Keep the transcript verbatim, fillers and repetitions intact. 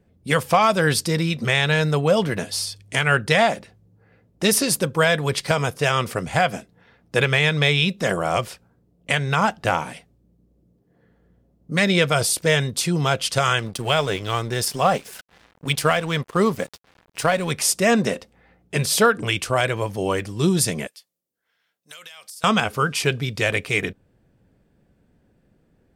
Your fathers did eat manna in the wilderness, and are dead. This is the bread which cometh down from heaven, that a man may eat thereof, and not die. Many of us spend too much time dwelling on this life. We try to improve it, try to extend it, and certainly try to avoid losing it. No doubt some effort should be dedicated